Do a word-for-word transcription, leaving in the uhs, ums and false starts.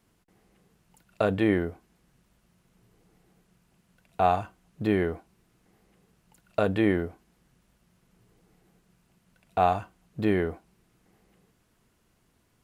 Adieu. Adieu. Adieu. Adieu.